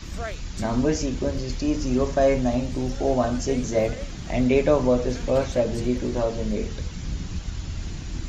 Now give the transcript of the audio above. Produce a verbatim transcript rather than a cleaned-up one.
Number sequence is T zero five nine two four one six Z and date of birth is first February two thousand eight.